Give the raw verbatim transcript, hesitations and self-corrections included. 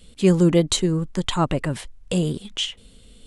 He alluded to the topic of age.